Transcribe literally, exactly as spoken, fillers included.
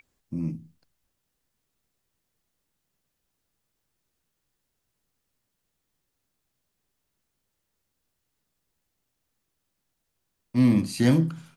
嗯，嗯，行，